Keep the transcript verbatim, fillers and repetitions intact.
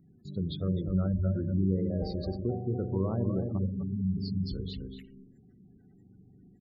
Sony nine hundred U A S is equipped with a variety of high-performance sensors.